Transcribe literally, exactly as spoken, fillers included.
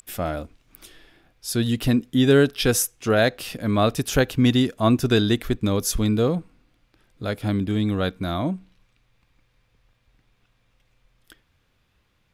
file. So you can either just drag a multi-track MIDI onto the Liquid Notes window, like I'm doing right now.